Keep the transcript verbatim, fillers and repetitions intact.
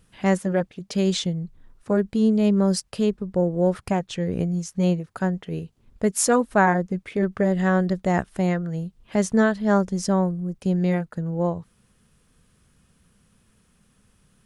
has a reputation for being a most capable wolf catcher in his native country, but so far the purebred hound of that family has not held his own with the American wolf.